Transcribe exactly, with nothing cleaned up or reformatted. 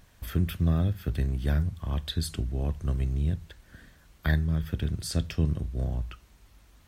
Fünfmal für den Young Artist Award nominiert, einmal für den Saturn Award.